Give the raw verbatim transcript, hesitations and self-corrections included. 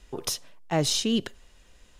as sheep